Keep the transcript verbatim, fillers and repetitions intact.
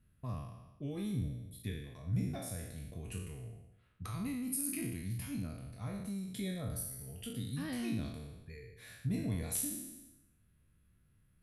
まあ多いも来てるのが、目が最近こうちょっと画面見続けると痛いなと思って、 アイティー 系なんですけどちょっと痛いなと思って、はい、目も痩せ